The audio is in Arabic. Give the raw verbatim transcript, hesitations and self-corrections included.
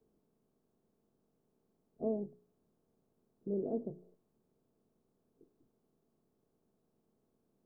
اه، للأسف.